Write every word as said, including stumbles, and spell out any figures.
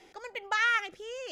ก็มันเป็นบ้าไงพี่